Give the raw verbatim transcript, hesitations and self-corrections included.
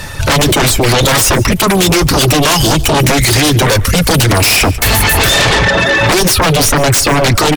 Une étoile suivante, c'est plutôt lumineux pour demain, retour du gris et de la pluie pour dimanche. Direction du Saint-Maximin, l'école